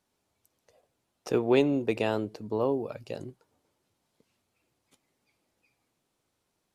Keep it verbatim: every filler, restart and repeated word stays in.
The wind began to blow again.